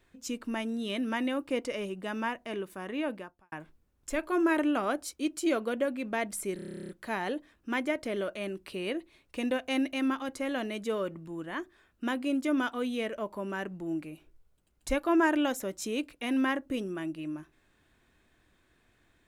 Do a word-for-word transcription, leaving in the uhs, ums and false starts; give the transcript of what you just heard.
chik manyien mane oket e higa mar eluf ariyo gi apar. Teko mar loch itiyo godo gi bad sirkal ma jatelo en ker, kendo en ema otelo ne jood bura ma gin joma oyier oko mar bunge. Teko mar loso chik en mar piny mangima.